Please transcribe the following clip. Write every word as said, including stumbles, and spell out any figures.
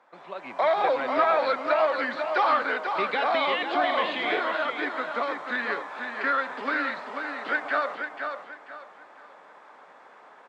Oh, no, it's already started. He got the entry machine. Gary, I need to talk to you. Gary, please, please, pick up, pick up, pick up.